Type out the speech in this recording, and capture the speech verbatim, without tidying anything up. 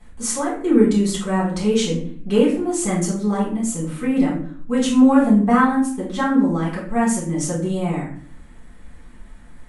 The slightly reduced gravitation gave them a sense of lightness and freedom, which more than balanced the jungle-like oppressiveness of the air.